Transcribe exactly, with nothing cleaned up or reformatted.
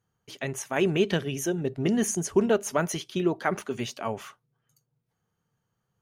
Ich ein Zwei-Meter-Riese mit mindestens hundertzwanzig Kilo Kampfgewicht auf.